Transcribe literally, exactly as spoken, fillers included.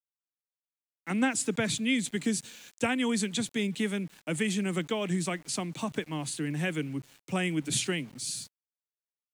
And that's the best news, because Daniel isn't just being given a vision of a God who's like some puppet master in heaven with, playing with the strings.